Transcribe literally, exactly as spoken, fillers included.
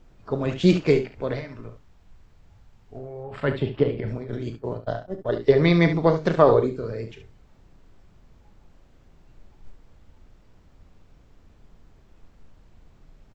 como el cheesecake, por ejemplo. Uf, el cheesecake es muy rico. O sea, es mi, mi postre favorito, de hecho.